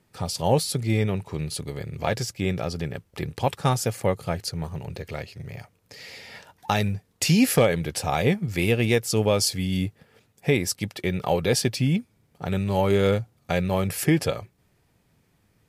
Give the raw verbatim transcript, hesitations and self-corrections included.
rauszugehen und Kunden zu gewinnen. Weitestgehend also den, den Podcast erfolgreich zu machen und dergleichen mehr. Ein tiefer im Detail wäre jetzt sowas wie, hey, es gibt in Audacity eine neue, einen neuen Filter.